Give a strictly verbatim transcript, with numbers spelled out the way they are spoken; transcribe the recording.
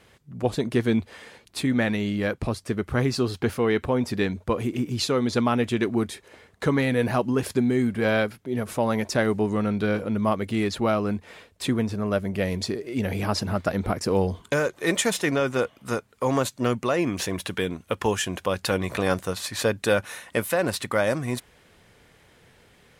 wasn't given too many uh, positive appraisals before he appointed him, but he, he saw him as a manager that would come in and help lift the mood, uh, you know, following a terrible run under under Mark McGee as well, and two wins in eleven games. You know, he hasn't had that impact at all. Uh, interesting, though, that, that almost no blame seems to have been apportioned by Tony Kleanthis. He said, uh, in fairness to Graham, he's